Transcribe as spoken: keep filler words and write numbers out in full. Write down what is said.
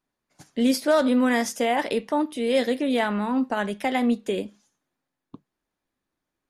L'histoire du monastère est ponctuée régulièrement par les calamités.